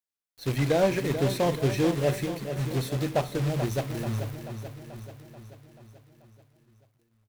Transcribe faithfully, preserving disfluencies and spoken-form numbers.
Ce village est au centre géographique de ce département des Ardennes.